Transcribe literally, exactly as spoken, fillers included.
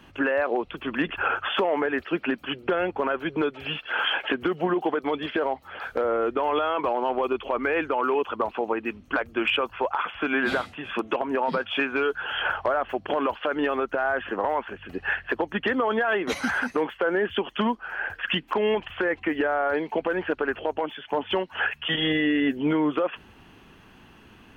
plaire au tout public, soit on met les trucs les plus dingues qu'on a vus de notre vie. C'est deux boulots complètement différents. Euh, dans l'un, bah, on envoie deux trois mails, dans l'autre, bah, faut envoyer des plaques de choc, faut harceler les artistes, faut dormir en bas de chez eux, voilà, faut prendre leur famille en otage. C'est vraiment, c'est, c'est, c'est compliqué, mais on y arrive. Donc cette année, surtout, ce qui compte, c'est qu'il y a une compagnie qui s'appelle les Trois Points de Suspension qui nous offre